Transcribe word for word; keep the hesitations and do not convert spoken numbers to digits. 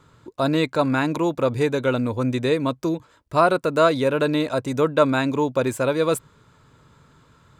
ಅನೇಕ ಮ್ಯಾಂಗ್ರೋವ್ ಪ್ರಭೇದಗಳನ್ನು ಹೊಂದಿದೆ ಮತ್ತು ಭಾರತದ ಎರಡನೇ ಅತಿದೊಡ್ಡ ಮ್ಯಾಂಗ್ರೋವ್ ಪರಿಸರ ವ್ಯವಸ್ಥೆಯಾಗಿದೆ.